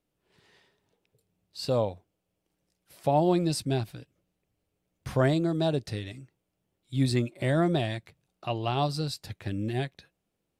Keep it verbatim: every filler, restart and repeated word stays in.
So, following this method, praying or meditating using Aramaic allows us to connect